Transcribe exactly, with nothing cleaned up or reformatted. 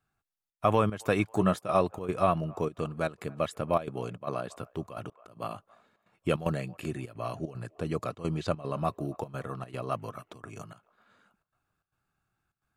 Avoimesta ikkunasta alkoi aamunkoiton välke vasta vaivoin valaista tukahduttavaa ja monen kirjavaa huonetta, joka toimi samalla makuukomerona ja laboratoriona.